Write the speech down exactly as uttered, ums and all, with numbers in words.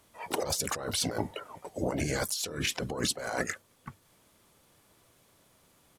asked the tribesman when he had searched the boy's bag.